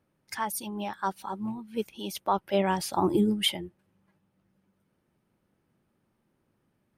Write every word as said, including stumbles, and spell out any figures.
Casimir Avramov with his pop opera song "Illusion".